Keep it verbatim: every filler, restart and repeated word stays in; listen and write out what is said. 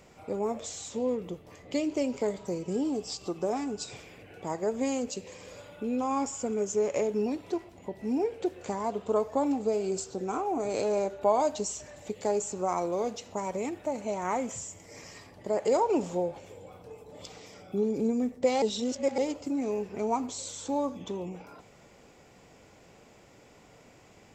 É um absurdo. Quem tem carteirinha de estudante, paga vinte. Nossa, mas é, é muito, muito caro. O Procon não vê isso, não? É, pode ficar esse valor de quarenta reais? Pra... Eu não vou. Não, não me pede de jeito nenhum. É um absurdo.